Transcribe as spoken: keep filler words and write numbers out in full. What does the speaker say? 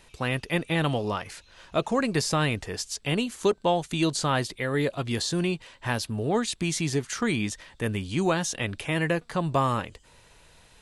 plant, and animal life. According to scientists, any football field-sized area of Yasuni has more species of trees than the U S and Canada combined.